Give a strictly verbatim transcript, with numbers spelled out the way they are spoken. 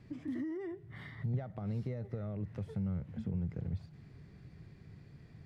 Japanin kielto on ollut tossa noin suunnitelmissa.